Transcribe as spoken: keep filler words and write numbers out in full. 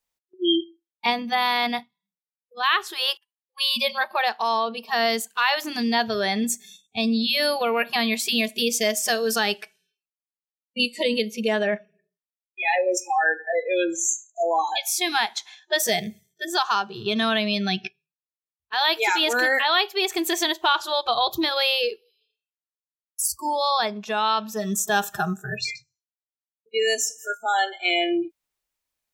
And then last week, we didn't record at all because I was in the Netherlands and you were working on your senior thesis, so it was like we couldn't get it together. Yeah, it was hard. It was a lot. It's too much. Listen, this is a hobby, you know what I mean? Like, I like yeah, to be as con- I like to be as consistent as possible, but ultimately, school and jobs and stuff come first. We do this for fun, and